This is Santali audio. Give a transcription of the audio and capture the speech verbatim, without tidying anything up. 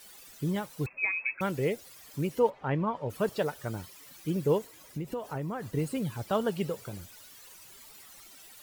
ᱤᱧᱟᱹᱜ ᱠᱩᱥᱤᱭᱟᱱ ᱨᱮ ᱱᱤᱛᱚᱜ ᱟᱭᱢᱟ ᱚᱯᱷᱟᱨ ᱪᱟᱞᱟᱜ ᱠᱟᱱᱟ ᱾ ᱤᱧ ᱫᱚ ᱱᱤᱛᱚᱜ ᱟᱭᱢᱟ ᱰᱨᱮᱥᱤᱧ ᱦᱟᱛᱟᱣ ᱞᱟᱹᱜᱤᱫᱚᱜ ᱠᱟᱱᱟ ᱾